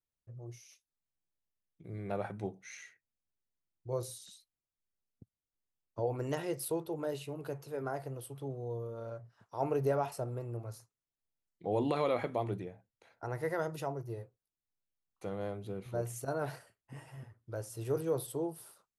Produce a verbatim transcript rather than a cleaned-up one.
بحبوش. ما بحبوش. بص، هو من ناحية صوته ماشي، ممكن اتفق معاك ان صوته آه، عمرو دياب احسن منه مثلا. والله ولا بحب عمرو دياب. انا كده كده ما بحبش عمرو دياب. تمام زي الفل. بس انا بس جورج وسوف